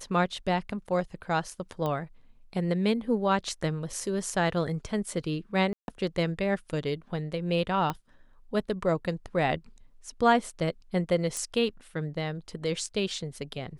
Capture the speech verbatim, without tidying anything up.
marched back and forth across the floor, and the men who watched them with suicidal intensity ran after them barefooted when they made off with a broken thread, spliced it, and then escaped from them to their stations again.